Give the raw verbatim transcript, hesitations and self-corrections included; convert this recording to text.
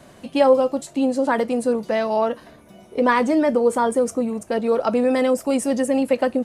किया होगा कुछ तीन सौ साढ़े तीन सौ रुपये। और इमेजिन मैं दो साल से उसको यूज़ कर रही हूँ और अभी भी मैंने उसको इस वजह से नहीं फेंका क्योंकि